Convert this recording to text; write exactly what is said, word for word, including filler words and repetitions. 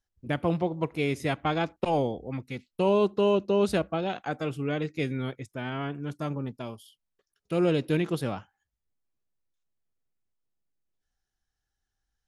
Da para un poco porque se apaga todo, como que todo, todo, todo se apaga hasta los celulares que no estaban, no estaban conectados. Todo lo electrónico se va.